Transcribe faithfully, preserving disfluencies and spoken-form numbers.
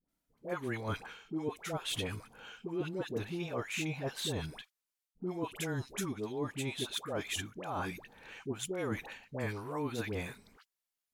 Everyone who will trust him, will admit that he or she has sinned, who will turn to the Lord Jesus Christ who died, was buried, and rose again.